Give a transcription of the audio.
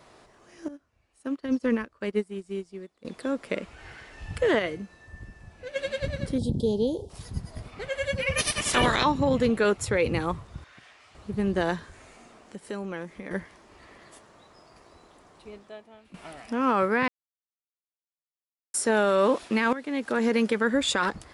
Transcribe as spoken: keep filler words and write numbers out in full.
Well, sometimes they're not quite as easy as you would think. Okay, good. Did you get it? So we're all holding goats right now. Even the the filmer here. Did you get it that time? All right. All right. So now we're gonna go ahead and give her her shot.